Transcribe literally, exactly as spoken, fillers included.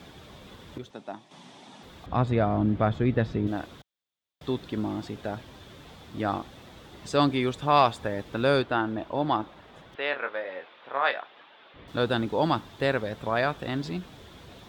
just tätä asiaa on päässyt itse siinä tutkimaan sitä. Ja se onkin just haaste, että löytää ne omat terveet rajat. Löytää niinku omat terveet rajat ensin.